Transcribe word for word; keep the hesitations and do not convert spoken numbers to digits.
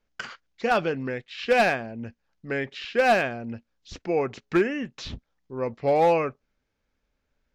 Kevin McShann, McShann, Sports Beat Report.